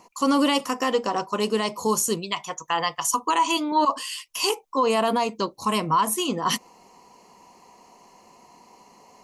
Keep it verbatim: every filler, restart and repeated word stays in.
このぐらいかかるからこれぐらい工数見なきゃとか、なんかそこら辺を結構やらないとこれまずいな